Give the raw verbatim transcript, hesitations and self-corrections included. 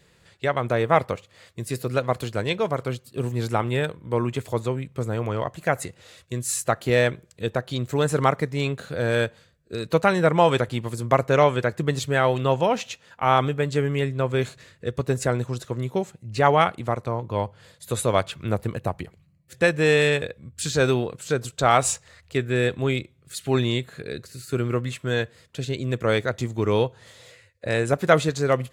Ja wam daję wartość, więc jest to dla, wartość dla niego, wartość również dla mnie, bo ludzie wchodzą i poznają moją aplikację. Więc takie, taki influencer marketing e, totalnie darmowy, taki powiedzmy barterowy, tak ty będziesz miał nowość, a my będziemy mieli nowych potencjalnych użytkowników, działa i warto go stosować na tym etapie. Wtedy przyszedł, przyszedł czas, kiedy mój wspólnik, z którym robiliśmy wcześniej inny projekt, Achieve Guru, zapytał się, czy robić